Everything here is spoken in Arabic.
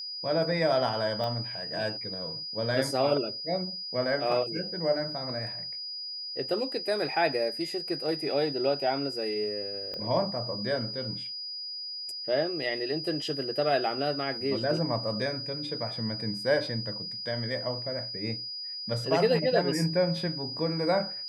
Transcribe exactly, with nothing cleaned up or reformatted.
ولا بيا ولا عليا، بعمل حاجة قاعد كده اهو، ولا بس ينفع هقول لك أشتغل ولا ينفع هقول لك أسافر ولا ينفع أعمل أي حاجة. انت ممكن تعمل حاجه في شركه اي تي اي دلوقتي عامله زي، ما هو أنت هتقضيها انترنشيب. فاهم؟ يعني الانترنشيب اللي تبع اللي عاملاها مع الجيش دي. ولازم هتقضيها انترنشيب عشان ما تنساش أنت كنت بتعمل إيه أو فالح في إيه. بس ده بعد كده ما كده تعمل بس. انترنشيب وكل ده،